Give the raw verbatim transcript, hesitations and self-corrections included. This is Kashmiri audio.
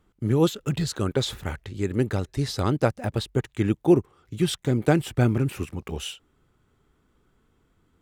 مےٚ اوس أڈس گٲنٹس پھرٹھ ییٚلہ مےٚ غلطی سان تتھ ایپس پیٹھ کلک کوٚر یس کمۍ تام سپیمرن سوٗزمت اوس۔